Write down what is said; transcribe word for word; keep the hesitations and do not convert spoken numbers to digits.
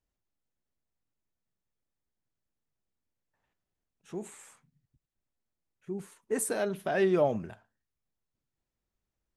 شوف، شوف اسأل في أي عملة.